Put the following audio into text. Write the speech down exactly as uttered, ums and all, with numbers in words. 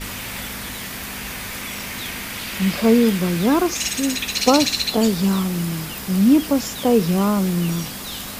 Михаил Боярский. Постоянно, непостоянно.